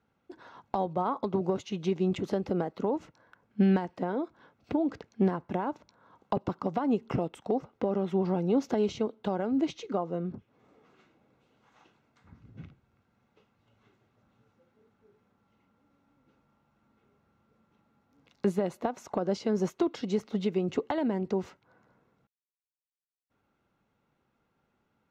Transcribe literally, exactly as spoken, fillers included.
Oba o długości dziewięć centymetrów, metę, punkt napraw, opakowanie klocków po rozłożeniu staje się torem wyścigowym. Zestaw składa się ze stu trzydziestu dziewięciu elementów.